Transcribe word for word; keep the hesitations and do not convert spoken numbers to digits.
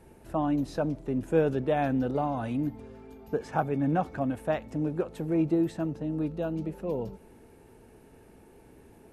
find something further down the line that's having a knock-on effect, and we've got to redo something we've done before.